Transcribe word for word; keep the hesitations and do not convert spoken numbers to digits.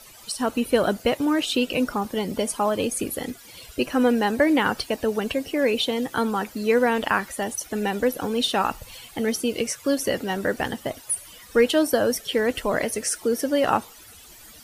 to help you feel a bit more chic and confident this holiday season. Become a member now to get the winter curation, unlock year-round access to the members-only shop, and receive exclusive member benefits. Rachel Zoe's Curateur is exclusively off